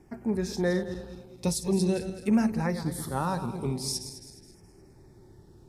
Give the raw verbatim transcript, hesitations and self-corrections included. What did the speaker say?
merken wir schnell, dass unsere immer gleichen Fragen uns